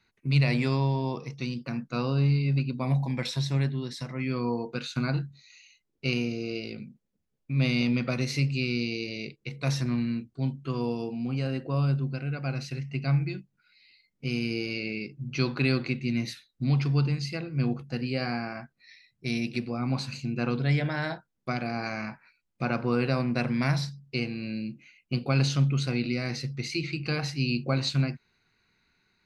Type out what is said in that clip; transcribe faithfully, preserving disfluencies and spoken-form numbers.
Mira, yo estoy encantado de, de que podamos conversar sobre tu desarrollo personal. Eh, me, me parece que estás en un punto muy adecuado de tu carrera para hacer este cambio. Eh, yo creo que tienes mucho potencial. Me gustaría eh, que podamos agendar otra llamada para, para poder ahondar más en, en cuáles son tus habilidades específicas y cuáles son